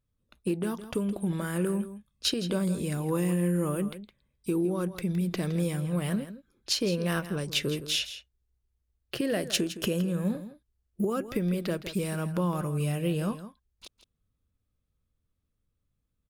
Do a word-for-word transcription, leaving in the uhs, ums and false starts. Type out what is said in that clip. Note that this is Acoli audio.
idok tung kumalo ci idony i Awere road iwot pi mita mia angwen ci ingak lacuc. Ki lacuc kenyo wot pi mita pyera aboro wi aryo